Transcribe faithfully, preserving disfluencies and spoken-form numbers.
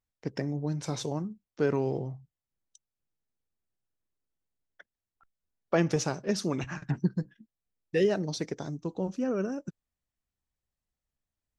que tengo buen sazón, pero para empezar, es una. De ella no sé qué tanto confiar, ¿verdad?